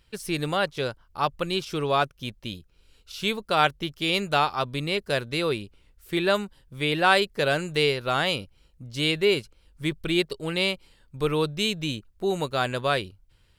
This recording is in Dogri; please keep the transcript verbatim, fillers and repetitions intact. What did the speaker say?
सिनेमा च अपनी शुरुआत कीती, शिवकार्तिकेयन दा अभिनय करदे होई फिल्म वेलाइकरन दे राहें, जेह्‌दे विपरीत उ'नें बरोधी दी भूमका नभाई।